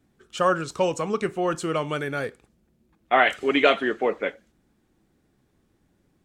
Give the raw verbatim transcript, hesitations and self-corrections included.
Chargers, Colts. I'm looking forward to it on Monday night. All right. What do you got for your fourth pick?